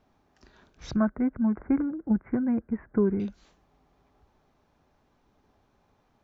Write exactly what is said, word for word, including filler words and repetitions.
смотреть мультфильм утиные истории